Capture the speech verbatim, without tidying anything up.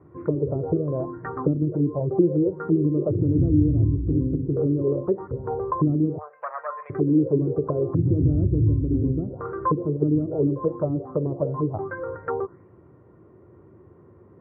comme de ça clair कर ने कई पहुंचे हुए तीन दिनों तक चलेगा ये राजस्थान एक्सप्रेस बनने वाला है खिलाड़ियों को बढ़ावा देने के लिए समन्वित कार्यक्रम किया जा रहा है दस जनवरी को होगा छत्तीसगढ़ ओलंपिक का समापन होगा।